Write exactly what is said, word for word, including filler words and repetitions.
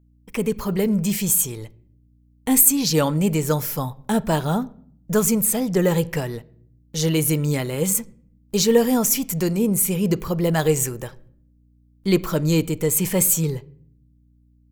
que des problèmes difficiles. Ainsi, j'ai emmené des enfants, un par un, dans une salle de leur école. Je les ai mis à l'aise et je leur ai ensuite donné une série de problèmes à résoudre. Les premiers étaient assez faciles.